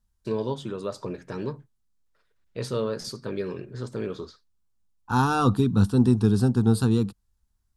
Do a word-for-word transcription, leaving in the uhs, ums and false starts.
nodos y los vas conectando. Eso, eso también, eso también los uso. Ah, ok, bastante interesante, no sabía que...